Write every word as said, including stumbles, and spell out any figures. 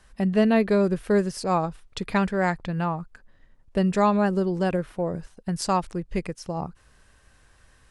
and then I go the furthest off to counteract a knock, then draw my little letter forth and softly pick its lock.